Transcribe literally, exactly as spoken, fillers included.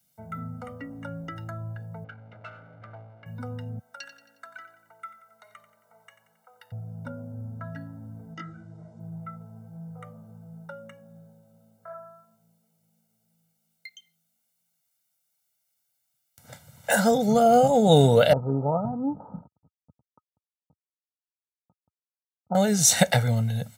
Hello, everyone. How is everyone